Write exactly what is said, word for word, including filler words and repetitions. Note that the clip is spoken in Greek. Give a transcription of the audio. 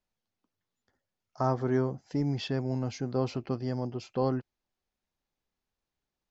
Αύριο θύμισε μου να σου δώσω το διαμαντοστόλι σου